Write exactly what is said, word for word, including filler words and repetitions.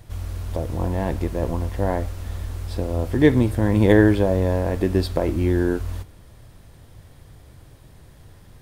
thought, why not give that one a try. So uh, forgive me for any errors. I, uh, I did this by ear.